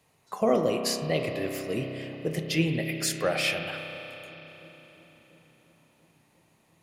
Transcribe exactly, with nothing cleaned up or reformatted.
correlates negatively with the gene expression.